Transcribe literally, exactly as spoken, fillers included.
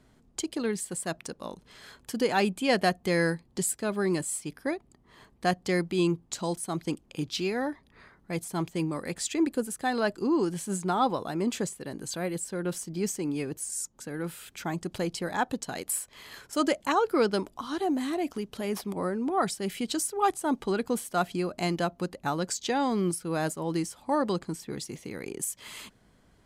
particularly susceptible to the idea that they're discovering a secret, that they're being told something edgier, right, something more extreme, because it's kind of like, ooh, this is novel. I'm interested in this, right? It's sort of seducing you. It's sort of trying to play to your appetites. So the algorithm automatically plays more and more. So if you just watch some political stuff, you end up with Alex Jones, who has all these horrible conspiracy theories.